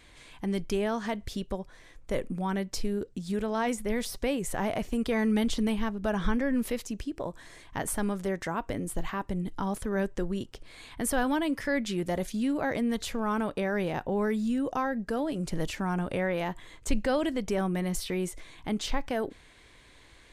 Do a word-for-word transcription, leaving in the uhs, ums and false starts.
And the Dale had people that wanted to utilize their space. I, I think Aaron mentioned they have about one hundred fifty people at some of their drop-ins that happen all throughout the week. And so I want to encourage you that if you are in the Toronto area or you are going to the Toronto area, to go to the Dale Ministries and check out